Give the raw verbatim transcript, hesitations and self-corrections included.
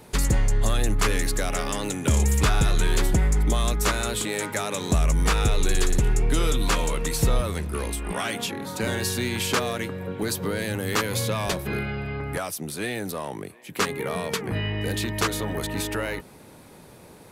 Hunting pigs, got her on the no-fly list. Small town, she ain't got a lot of mileage. Good Lord, these southern girls righteous. Tennessee shawty, whisper in her ear softly. Got some zins on me, she can't get off me. Then she took some whiskey straight.